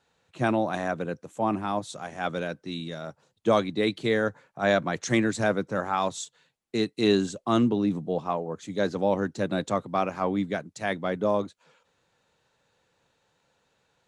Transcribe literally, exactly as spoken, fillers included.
kennel. I have it at the fun house. I have it at the uh, doggy daycare. I have my trainers have it at their house. It is unbelievable how it works. You guys have all heard Ted and I talk about it, how we've gotten tagged by dogs.